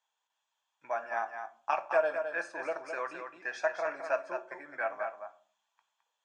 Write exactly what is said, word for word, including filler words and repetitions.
Baina artearen ez ulertze hori desakralizatu egin behar da.